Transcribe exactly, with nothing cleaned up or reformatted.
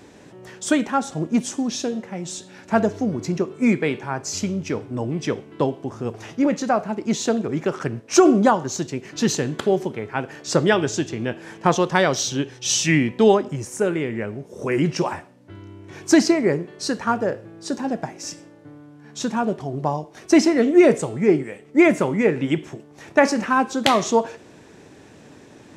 所以他从一出生开始，他的父母亲就预备他清酒浓酒都不喝，因为知道他的一生有一个很重要的事情是神托付给他的。什么样的事情呢？他说他要使许多以色列人回转。这些人是他的是他的百姓，是他的同胞。这些人越走越远，越走越离谱，但是他知道说